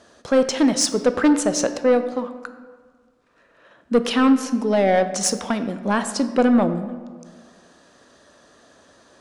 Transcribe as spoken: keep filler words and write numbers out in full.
Play tennis with the princess at three o'clock. The Count's glare of disappointment lasted but a moment.